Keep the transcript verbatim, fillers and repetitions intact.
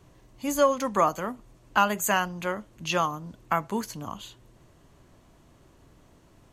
His older brother, Alexander John Arbuthnot,